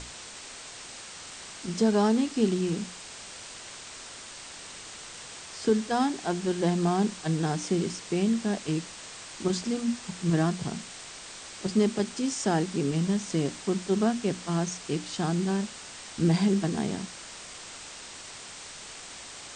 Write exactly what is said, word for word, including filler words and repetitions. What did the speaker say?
جگانے کے لیے سلطان عبد الرحمن الناصر اسپین کا ایک مسلم حکمراں تھا۔ اس نے پچیس سال کی محنت سے قرطبہ کے پاس ایک شاندار محل بنایا۔